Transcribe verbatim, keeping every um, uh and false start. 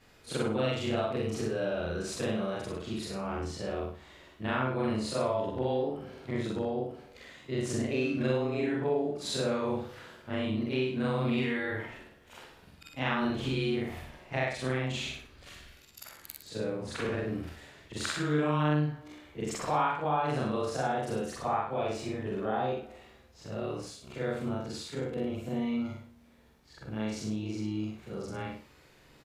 sort of wedge it up into the, the spindle. That's what keeps it on. So now I'm going to install the bolt. Here's the bolt. It's an eight millimeter bolt, so I need an eight millimeter Allen key hex wrench. So let's go ahead and just screw it on. It's clockwise on both sides, so it's clockwise here to the right. So let's be careful not to strip anything. Just go nice and easy. Feels nice.